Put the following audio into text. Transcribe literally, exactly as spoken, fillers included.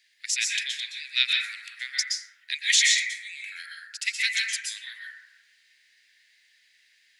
I said tall and loud and provoked, and wishing to warn her to take vengeance upon her.